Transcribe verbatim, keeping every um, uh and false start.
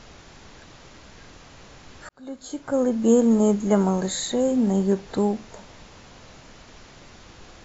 включи колыбельные для малышей на ютуб